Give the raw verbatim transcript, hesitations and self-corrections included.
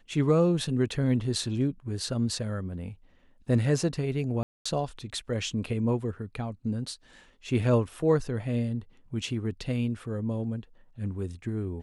She rose and returned his salute with some ceremony. Then, hesitating while a soft expression came over her countenance, she held forth her hand, which he retained for a moment, and withdrew.